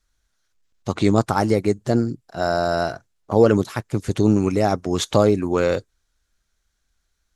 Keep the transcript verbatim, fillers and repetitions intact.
تقييمات عالية جدا. آه هو اللي متحكم في تون ولعب وستايل و...